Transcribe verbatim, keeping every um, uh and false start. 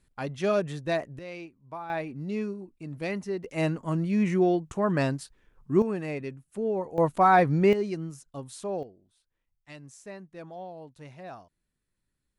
I judge that they, by new, invented, and unusual torments, ruinated four or five millions of souls, and sent them all to hell.